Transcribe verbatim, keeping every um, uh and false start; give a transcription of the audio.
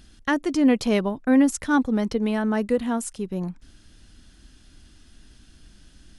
At the dinner table, Ernest complimented me on my good housekeeping.